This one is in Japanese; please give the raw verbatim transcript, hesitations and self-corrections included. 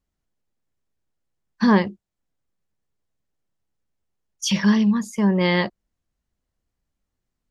はい。違いますよね。